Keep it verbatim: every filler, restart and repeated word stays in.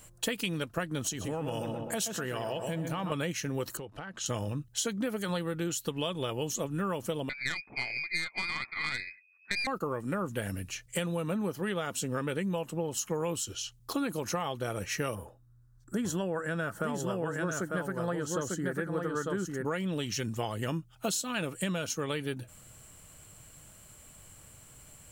Taking the pregnancy hormone estriol in combination with Copaxone significantly reduced the blood levels of neurofilament, marker of nerve damage, in women with relapsing remitting multiple sclerosis. Clinical trial data show. These lower N F L These levels lower were significantly levels associated were significantly with a reduced associated. brain lesion volume, a sign of M S-related